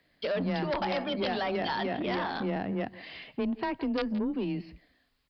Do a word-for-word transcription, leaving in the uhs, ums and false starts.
yeah, yeah, everything yeah, like yeah, that. Yeah, yeah, yeah, yeah, yeah. In fact, in those movies,